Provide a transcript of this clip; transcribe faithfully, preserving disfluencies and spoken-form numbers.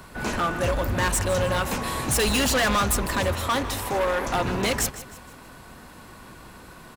Um, they don't look masculine enough. So usually I'm on some kind of hunt for a mix